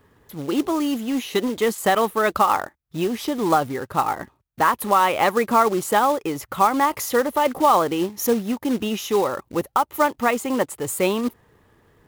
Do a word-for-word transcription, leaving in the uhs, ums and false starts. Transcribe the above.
We believe you shouldn't just settle for a car. You should love your car. That's why every car we sell is CarMax certified quality, so you can be sure with upfront pricing that's the same